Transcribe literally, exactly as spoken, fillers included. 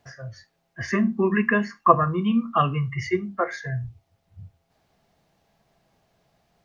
places, essent públiques com a mínim el vint-i-cinc per cent.